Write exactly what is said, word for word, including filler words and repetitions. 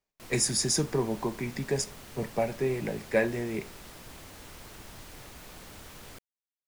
El suceso provocó críticas por parte del alcalde de